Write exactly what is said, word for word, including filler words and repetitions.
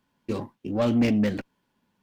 igualment ben